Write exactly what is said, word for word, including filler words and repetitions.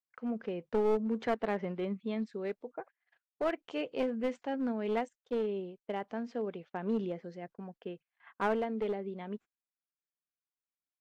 como que tuvo mucha trascendencia en su época, porque es de estas novelas que tratan sobre familias, o sea, como que hablan de la dinámica